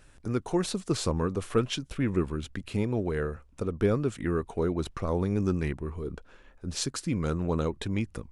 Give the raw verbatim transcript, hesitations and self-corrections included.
In the course of the summer, the French at Three Rivers became aware that a band of Iroquois was prowling in the neighborhood, and sixty men went out to meet them.